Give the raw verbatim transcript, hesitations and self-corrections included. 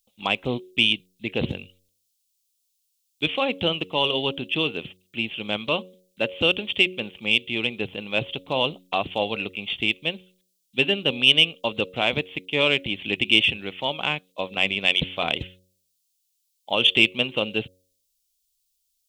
Michael P. Dickerson. Before I turn the call over to Joseph, please remember that certain statements made during this investor call are forward-looking statements within the meaning of the Private Securities Litigation Reform Act of nineteen ninety-five. All statements on this